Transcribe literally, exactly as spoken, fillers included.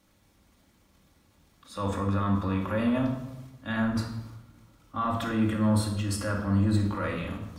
So for example, Ukrainian, and after you can also just tap on use Ukrainian.